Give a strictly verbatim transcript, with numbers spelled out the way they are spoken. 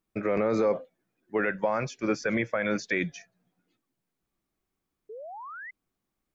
and runners-up would advance to the semi-final stage.